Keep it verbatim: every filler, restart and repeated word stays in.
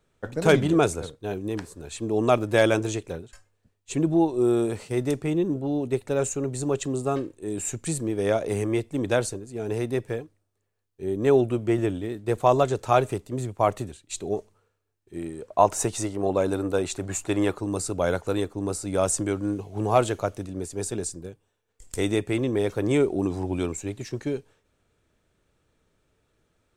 Tabii bilmezler. Evet. Yani ne bilsinler. Şimdi onlar da değerlendireceklerdir. Şimdi bu e, H D P'nin bu deklarasyonu bizim açımızdan e, sürpriz mi veya ehemmiyetli mi derseniz, yani H D P e, ne olduğu belirli, defalarca tarif ettiğimiz bir partidir. İşte o e, altı sekiz Ekim olaylarında işte büstlerin yakılması, bayrakların yakılması, Yasin Börü'nün hunharca katledilmesi meselesinde H D P'nin M Y K, niye onu vurguluyorum sürekli? Çünkü